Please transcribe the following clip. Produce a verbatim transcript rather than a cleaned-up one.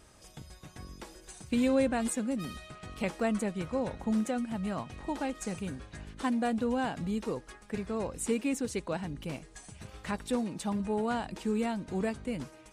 브이오에이 방송은 객관적이고 공정하며 포괄적인 한반도와 미국 그리고 세계 소식과 함께 각종 정보와 교양, 오락 등